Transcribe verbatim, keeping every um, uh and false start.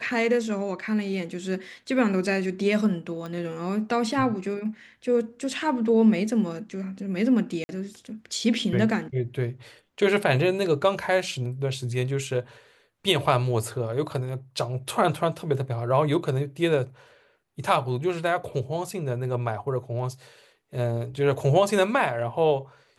开的时候我看了一眼，就是基本上都在就跌很多那种，然后到下午嗯，就就就差不多没怎么就就没怎么跌，就是就齐平的对感觉。对对，就是反正那个刚开始那段时间就是变幻莫测，有可能涨突然突然特别特别好，然后有可能就跌的一塌糊涂，就是大家恐慌性的那个买或者恐慌，嗯、就是恐慌性的卖，然后